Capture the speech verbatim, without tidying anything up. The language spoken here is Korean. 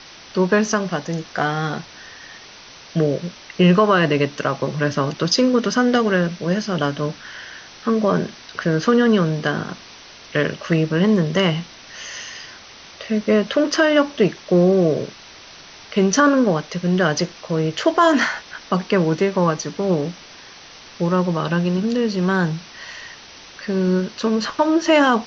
노벨상 받으니까 뭐 읽어봐야 되겠더라고. 그래서 또 친구도 산다고 그러고 해서 나도 한 권 그 소년이 온다를 구입을 했는데 되게 통찰력도 있고 괜찮은 것 같아. 근데 아직 거의 초반밖에 못 읽어가지고 뭐라고 말하기는 힘들지만 그 좀 섬세하고